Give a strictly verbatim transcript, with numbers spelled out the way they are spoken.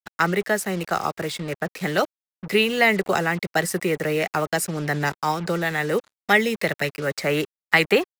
America సైనిక operation నేపథ్యంలో గ్రీన్లాండ్‌కు అలాంటి పరిస్థితి ఎదురయ్యే అవకాశం ఉందన్న ఆందోళనలు మళ్లీ తెరపైకి వచ్చాయి. అయితే